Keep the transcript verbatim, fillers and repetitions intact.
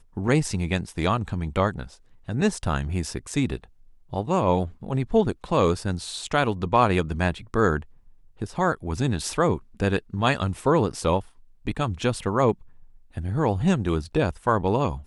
racing against the oncoming darkness, and this time he succeeded. Although, when he pulled it close and straddled the body of the magic bird, his heart was in his throat that it might unfurl itself, become just a rope, and hurl him to his death far below.